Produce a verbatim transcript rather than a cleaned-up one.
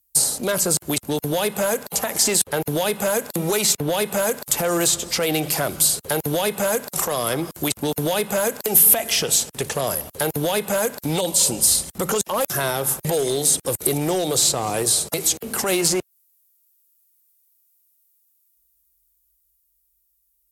matters. We will wipe out taxes and wipe out waste, wipe out terrorist training camps and wipe out crime. We will wipe out infectious decline and wipe out nonsense, because I have balls of enormous size. It's crazy.